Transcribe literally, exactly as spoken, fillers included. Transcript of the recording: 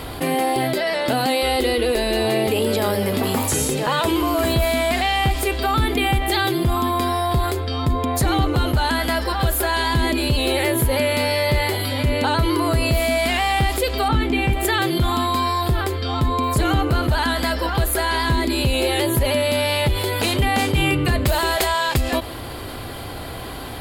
Danger on the beats.